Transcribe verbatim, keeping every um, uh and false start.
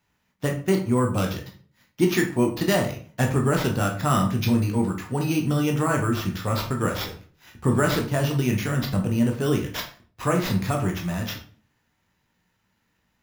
that fit your budget. Get your quote today at Progressive dot com to join the over twenty-eight million drivers who trust Progressive. Progressive Casualty Insurance Company and Affiliates. Price and coverage match